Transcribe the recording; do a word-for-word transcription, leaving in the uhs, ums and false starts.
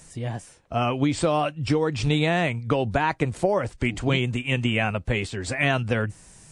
yes. Uh, we saw George Niang go back and forth between the Indiana Pacers and their